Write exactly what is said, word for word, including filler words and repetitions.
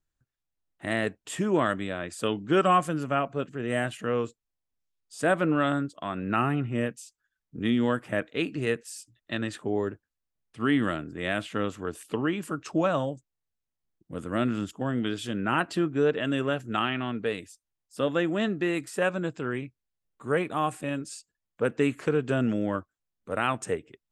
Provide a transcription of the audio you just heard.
had two R B Is. So good offensive output for the Astros. Seven runs on nine hits. New York had eight hits, and they scored three runs. The Astros were three for twelve with the runners in scoring position. Not too good, and they left nine on base. So they win big, seven to three. Great offense, but they could have done more, but I'll take it.